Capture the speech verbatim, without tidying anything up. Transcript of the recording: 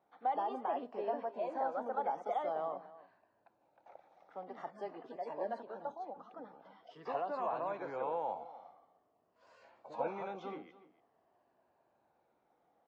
나는 말이 대강 같은 이상한 소문도 났었어요. 그런데 갑자기 이렇게 잘난 척하는 거지. 잘난 척 아니고요. 정리는 좀